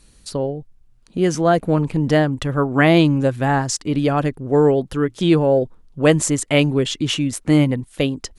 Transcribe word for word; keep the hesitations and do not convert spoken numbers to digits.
soul. He is like one condemned to harangue the vast, idiotic world through a keyhole, whence his anguish issues thin and faint.